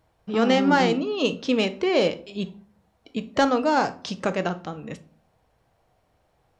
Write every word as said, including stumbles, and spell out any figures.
よねんまえに決めて行ったのがきっかけだったんです。